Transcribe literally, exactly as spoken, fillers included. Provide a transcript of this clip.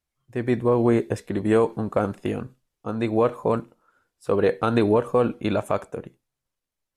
David Bowie escribió un canción, "Andy Warhol", sobre Andy Warhol y la Factory.